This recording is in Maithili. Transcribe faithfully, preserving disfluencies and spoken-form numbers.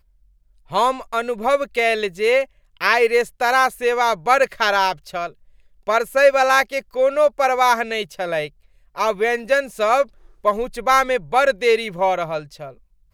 हम अनुभव कएल जे आइ रेस्तराँ सेवा बड़ खराब छल। परसैवलाकेँ कोनो परवाह नहि छलैक आ व्यंजन सब पहुँचबामे बड़ देरी भऽ रहल छल।